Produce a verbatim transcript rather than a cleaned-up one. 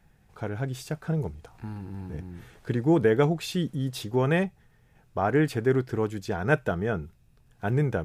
역할을 하기 시작하는 겁니다. 음. 네. 그리고 내가 혹시 이 직원의 말을 제대로 들어주지 않았다면, 않는다면